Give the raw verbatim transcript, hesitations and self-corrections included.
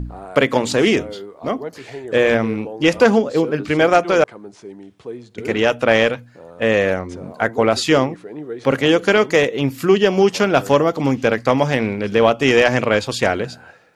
preconcebidos, ¿no? Eh, y esto es un, un, el primer dato de que quería traer eh, a colación, porque yo creo que influye mucho en la forma como interactuamos en el debate de ideas en redes sociales.